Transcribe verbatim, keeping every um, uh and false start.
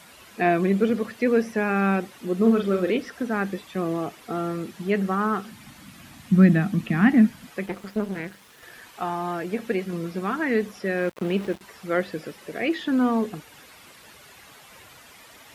Е, мені дуже б хотілося в одну важливу річ сказати, що е, є два види океарів, таких основних. Е, їх по-різному називають: committed versus aspirational,